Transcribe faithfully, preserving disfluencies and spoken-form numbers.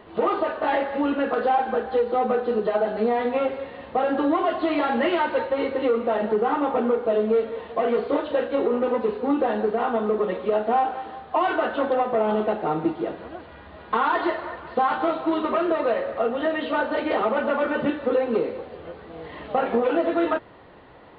हो सकता है स्कूल में पचास बच्चे सौ बच्चे तो ज्यादा नहीं आएंगे, परंतु वो बच्चे यहाँ नहीं आ सकते, इसलिए उनका इंतजाम अपन लोग करेंगे। और ये सोच करके उन लोगों के स्कूल का इंतजाम हम लोगों ने किया था और बच्चों को वहां पढ़ाने का काम भी किया था। आज सात सौ स्कूल तो बंद हो गए और मुझे विश्वास है कि हबर दबर में फिर खुलेंगे, पर खोलने से कोई